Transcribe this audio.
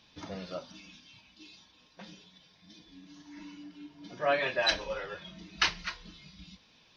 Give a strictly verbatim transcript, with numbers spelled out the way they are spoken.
things up. I'm probably gonna die, but whatever.